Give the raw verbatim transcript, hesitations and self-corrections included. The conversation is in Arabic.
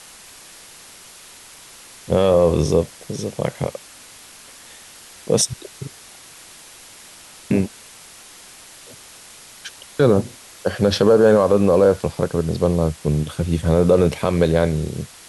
اه بالظبط بالظبط، معاك حق. بس مم. كده احنا شباب يعني، وعددنا قليل، في الحركة بالنسبة لنا هتكون خفيفة، هنقدر نتحمل يعني